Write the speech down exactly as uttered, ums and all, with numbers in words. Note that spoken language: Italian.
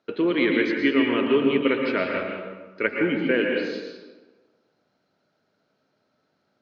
I respirano ad ogni bracciata, tra cui Phelps.